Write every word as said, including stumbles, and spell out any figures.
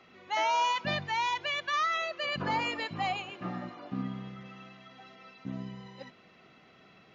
Baby, baby, baby, baby, baby.